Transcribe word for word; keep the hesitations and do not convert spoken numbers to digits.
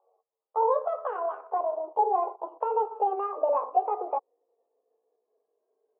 En esta tabla, por el interior, está la escena de la decapitación.